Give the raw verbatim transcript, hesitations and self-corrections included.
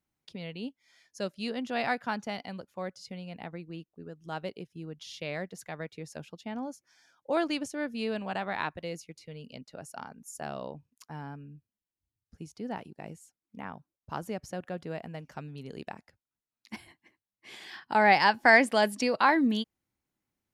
community. So if you enjoy our content and look forward to tuning in every week, we would love it if you would share Discover to your social channels or leave us a review in whatever app it is you're tuning into us on. So um, please do that, you guys. Now, pause the episode, go do it, and then come immediately back. All right, up first, let's do our meet.